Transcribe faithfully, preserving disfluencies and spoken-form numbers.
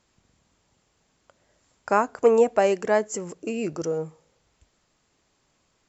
как мне поиграть в игры